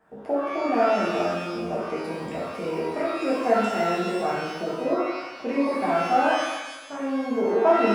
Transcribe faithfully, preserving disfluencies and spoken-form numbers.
폭포나 이런 것들 좀 이렇게 푸릇푸릇한 자연들 많이 보고, 그리고 나서 한 뭐 오 박 육 일